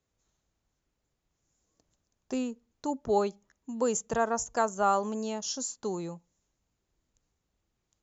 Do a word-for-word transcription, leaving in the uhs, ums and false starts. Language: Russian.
ты тупой быстро рассказал мне шестую